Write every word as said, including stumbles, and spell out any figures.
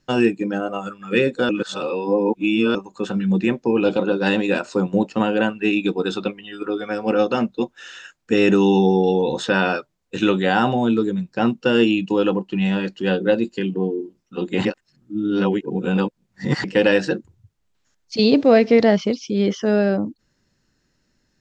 de que me van a dar una beca, y las dos cosas al mismo tiempo. La carga académica fue mucho más grande y que por eso también yo creo que me he demorado tanto, pero, o sea, es lo que amo, es lo que me encanta y tuve la oportunidad de estudiar gratis, que es lo, lo que la voy a que agradecer. Sí, pues hay que agradecer, sí, eso